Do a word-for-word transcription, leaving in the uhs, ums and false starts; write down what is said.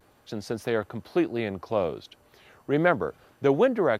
since they are completely enclosed. Remember, the wind direction